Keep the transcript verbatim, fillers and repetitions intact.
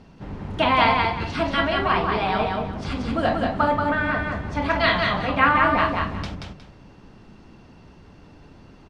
แกฉันทำไม่ไหวแล้วฉันเบื่อเบื่อเปิดมากฉันทำงานเขาไม่ได้อะ